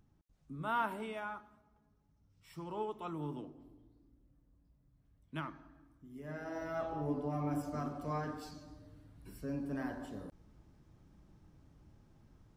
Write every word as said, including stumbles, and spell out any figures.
ما هي شروط الوضوء؟ نعم. يا وضوء مسفرتوج سنتناتشو.